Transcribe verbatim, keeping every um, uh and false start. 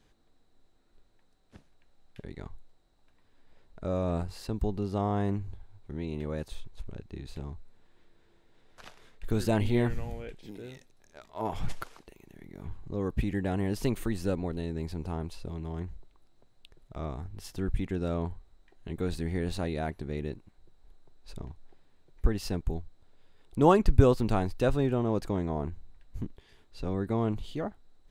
There you go. Uh, simple design for me anyway. That's, that's what I do. So it goes down here. And all that stuff. Yeah. Oh, God dang it! There you go. A little repeater down here. This thing freezes up more than anything sometimes. So annoying. Uh, this is the repeater though, and it goes through here. This is how you activate it. So pretty simple. Annoying to build sometimes. Definitely don't know what's going on. So we're going here.